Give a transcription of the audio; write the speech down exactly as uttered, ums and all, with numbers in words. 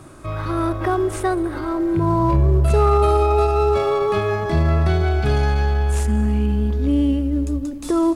下今生含夢中，誰料到